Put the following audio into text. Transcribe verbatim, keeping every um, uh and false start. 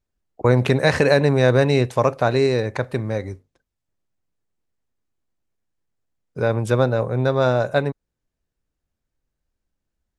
ويمكن اخر انمي ياباني اتفرجت عليه كابتن ماجد. ده من زمان قوي، انما انمي.